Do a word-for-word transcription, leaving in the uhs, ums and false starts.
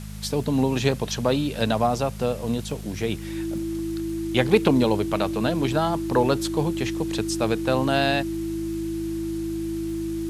Jste o tom mluvil, že je potřeba jí navázat o něco úžeji. Jak by to mělo vypadat? To ne možná pro leckoho těžko představitelné.